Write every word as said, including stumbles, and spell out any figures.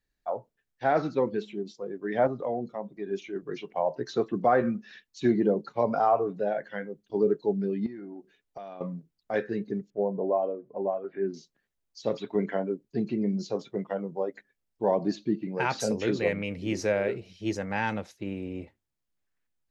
has its own history of slavery, has its own complicated history of racial politics. So for Biden to, you know, come out of that kind of political milieu, um, I think informed a lot of a lot of his subsequent kind of thinking and the subsequent kind of, like, broadly speaking, like, absolutely. I mean, he's a he's a man of the